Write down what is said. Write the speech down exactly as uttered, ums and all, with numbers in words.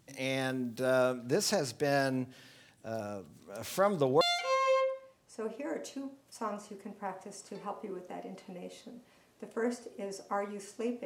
And uh, this has been uh, from the word. So here are two songs you can practice to help you with that intonation. The first is, Are You Sleeping?